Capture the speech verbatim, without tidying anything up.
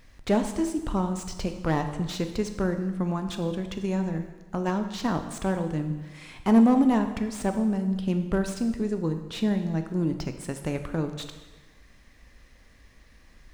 Just as he paused to take breath and shift his burden from one shoulder to the other, a loud shout startled him, and a moment after several men came bursting through the wood, cheering like lunatics as they approached.